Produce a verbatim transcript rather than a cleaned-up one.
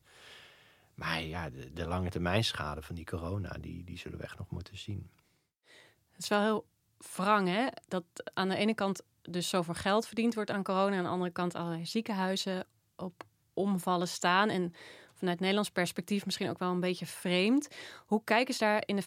Maar ja, de, de lange termijn schade van die corona, die, die zullen we echt nog moeten zien. Het is wel heel wrang, hè? Dat aan de ene kant dus zoveel geld verdiend wordt aan corona. Aan de andere kant allerlei ziekenhuizen op omvallen staan. En vanuit Nederlands perspectief misschien ook wel een beetje vreemd. Hoe kijken ze daar in de